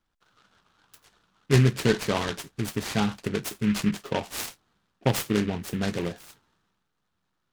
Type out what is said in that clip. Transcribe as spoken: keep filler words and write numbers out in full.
In the churchyard is the shaft of its ancient cross, possibly once a megalith.